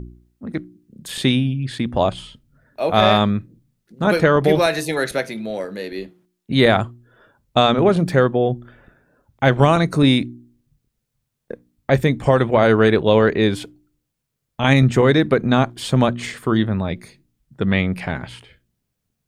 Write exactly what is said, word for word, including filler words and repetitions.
like a C, C plus. Okay. Um, not but terrible. People I just think were expecting more, maybe. Yeah. Um, it wasn't terrible. Ironically, I think part of why I rate it lower is I enjoyed it, but not so much for even like the main cast.